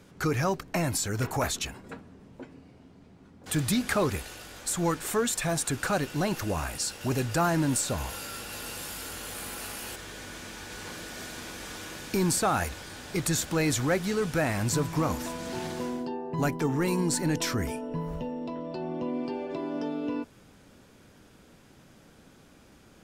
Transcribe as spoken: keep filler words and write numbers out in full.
could help answer the question. To decode it, Swart first has to cut it lengthwise with a diamond saw. Inside, it displays regular bands of growth, like the rings in a tree.